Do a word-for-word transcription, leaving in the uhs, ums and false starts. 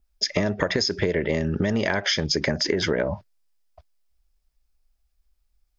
and participated in many actions against Israel.